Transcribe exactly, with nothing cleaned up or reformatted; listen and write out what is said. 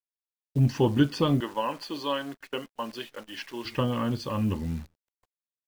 Um vor Blitzern gewarnt zu sein, klemmt man sich an die Stoßstange eines anderen.